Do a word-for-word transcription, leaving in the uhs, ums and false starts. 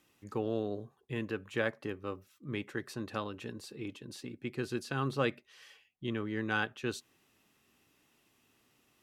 goal and objective of Matrix Intelligence Agency? Because it sounds like, you know, you're not just